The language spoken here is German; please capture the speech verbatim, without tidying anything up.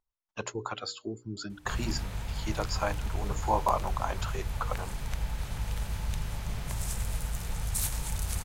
Naturkatastrophen sind Krisen, die jederzeit und ohne Vorwarnung eintreten können.